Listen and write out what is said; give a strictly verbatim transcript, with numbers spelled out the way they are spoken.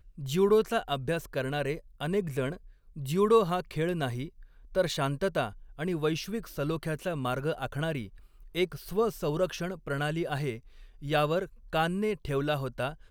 ज्युडोचा अभ्यास करणारे अनेकजण ज्युडो हा खेळ नाही, तर शांतता आणि वैश्विक सलोख्याचा मार्ग आखणारी एक स्व संरक्षण प्रणाली आहे, यावर कानने ठेवला होता.